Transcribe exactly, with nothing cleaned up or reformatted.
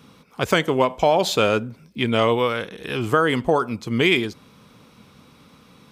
I think of what Paul said, you know, uh, it was very important to me.